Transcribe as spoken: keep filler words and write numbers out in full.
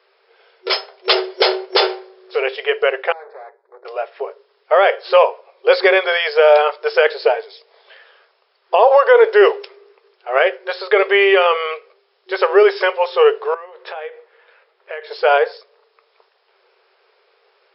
so that you get better contact with the left foot. All right, so let's get into these uh, this exercises. All we're going to do, all right, this is going to be um, just a really simple sort of groove type exercise.